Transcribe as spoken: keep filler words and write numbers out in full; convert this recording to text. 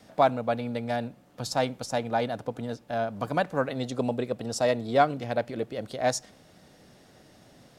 berbanding dengan pesaing-pesaing lain ataupun penyelesa- uh, bagaimana produk ini juga memberikan penyelesaian yang dihadapi oleh P M K S